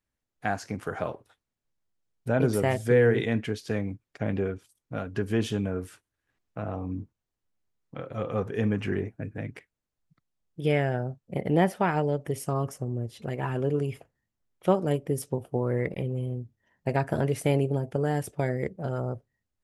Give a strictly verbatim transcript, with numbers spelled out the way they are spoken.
asking for help. That is exactly. a very interesting kind of uh, division of um, of imagery, I think. Yeah, and that's why I love this song so much. Like I literally felt like this before, and then like I can understand even like the last part of